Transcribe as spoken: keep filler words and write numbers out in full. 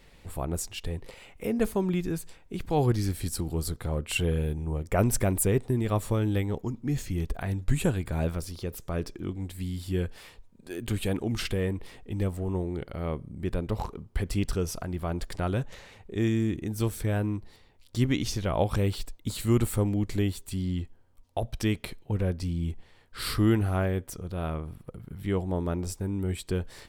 woanders hinstellen. Ende vom Lied ist, ich brauche diese viel zu große Couch äh, nur ganz, ganz selten in ihrer vollen Länge und mir fehlt ein Bücherregal, was ich jetzt bald irgendwie hier äh, durch ein Umstellen in der Wohnung äh, mir dann doch per Tetris an die Wand knalle. Äh, insofern gebe ich dir da auch recht. Ich würde vermutlich die Optik oder die Schönheit oder wie auch immer man das nennen möchte,